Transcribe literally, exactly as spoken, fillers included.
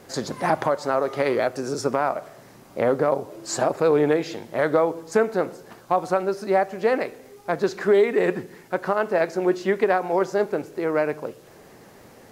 That part's not okay. After this is about. Ergo, self-alienation. Ergo, symptoms. All of a sudden, this is iatrogenic. I've just created a context in which you could have more symptoms, theoretically.